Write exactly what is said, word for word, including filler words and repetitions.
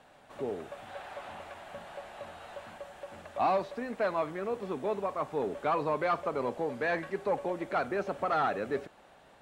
Gol. Aos trinta e nove minutos, o gol do Botafogo. Carlos Alberto tabelou com o Berg, que tocou de cabeça para a área.